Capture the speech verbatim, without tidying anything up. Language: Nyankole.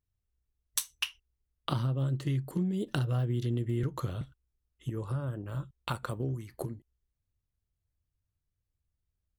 Aha bantu ikumi ababaire nibiruka, Yohana akaba ow'ikumi.